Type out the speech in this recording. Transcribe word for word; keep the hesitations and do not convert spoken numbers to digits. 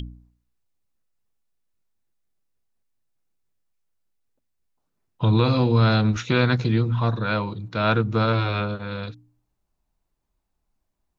والله هو المشكلة هناك اليوم حر أوي، أنت عارف بقى.